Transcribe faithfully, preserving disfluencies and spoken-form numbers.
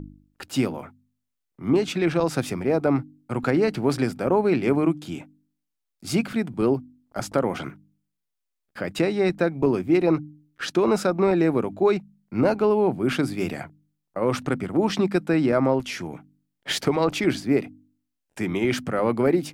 к телу. Меч лежал совсем рядом, рукоять возле здоровой левой руки. Зигфрид был осторожен. Хотя я и так был уверен, что он и с одной левой рукой на голову выше зверя. А уж про первушника-то я молчу. Что молчишь, зверь? Ты имеешь право говорить.